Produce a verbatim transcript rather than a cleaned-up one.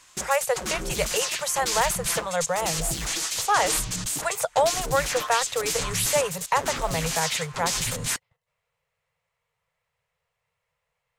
Priced at fifty to eighty percent less than similar brands. Plus, Quince only works with factories that use safe and ethical manufacturing practices.